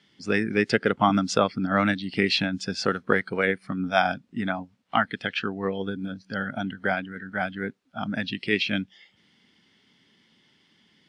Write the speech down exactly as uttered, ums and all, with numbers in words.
They they took it upon themselves in their own education to sort of break away from that, you know, architecture world in the, their undergraduate or graduate um, education.